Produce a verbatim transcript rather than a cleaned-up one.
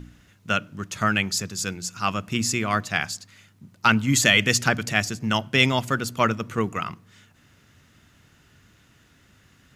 that returning citizens have a P C R test. And you say this type of test is not being offered as part of the programme.